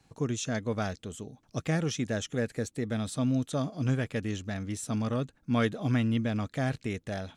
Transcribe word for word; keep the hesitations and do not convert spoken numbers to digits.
Korisága változó. A károsítás következtében a szamóca a növekedésben visszamarad, majd amennyiben a kártétel